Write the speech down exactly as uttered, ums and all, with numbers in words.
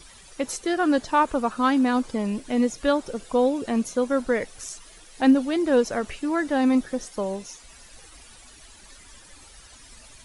It stood on the top of a high mountain and is built of gold and silver bricks, and the windows are pure diamond crystals.